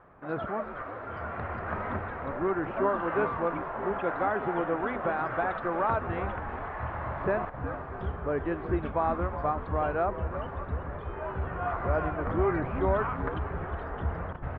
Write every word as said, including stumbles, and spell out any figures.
This one. Magruder short with this one. Luka Garza with a rebound. Back to Rodney. Sent, but it didn't seem to bother him. Bounced right up. Rodney Magruder short.